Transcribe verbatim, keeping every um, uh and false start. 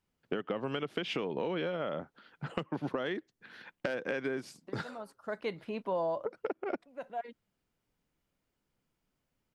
They're a government official. Oh yeah, right. And, and it's they're the most crooked people that I.